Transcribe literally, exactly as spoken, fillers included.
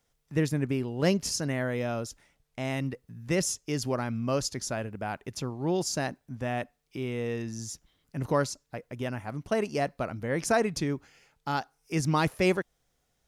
There's going to be linked scenarios, and this is what I'm most excited about. It's a rule set that is, and of course, I, again, I haven't played it yet, but I'm very excited to, uh, is my favorite